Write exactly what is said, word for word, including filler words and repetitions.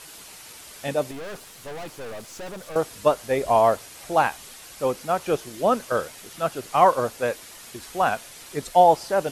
And of the earth, the like thereof, seven earths, but they are flat. So it's not just one earth, it's not just our earth that is flat, it's all seven